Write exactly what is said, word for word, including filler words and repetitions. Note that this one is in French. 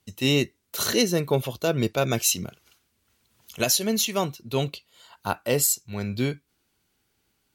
C'était très inconfortable, mais pas maximal. La semaine suivante, donc, à S moins deux,